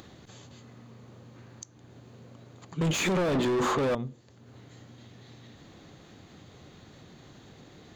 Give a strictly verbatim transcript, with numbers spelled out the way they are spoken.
включи радио фм